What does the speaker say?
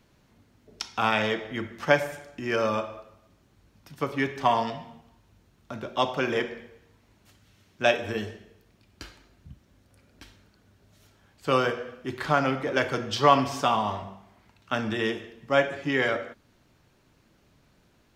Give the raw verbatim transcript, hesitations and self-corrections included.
I, you press your tip of your tongue on the upper lip like this. So you kind of get like a drum sound on the right here.